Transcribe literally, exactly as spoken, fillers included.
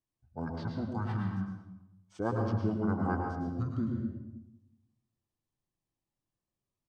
I truly appreciate finding support whenever I need for people.